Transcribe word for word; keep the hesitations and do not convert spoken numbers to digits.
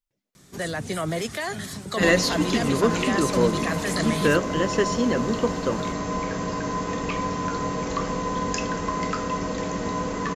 de Latinoamérica, como à la suite du refus de Rhodes, Clipper l'assassine à bout portant.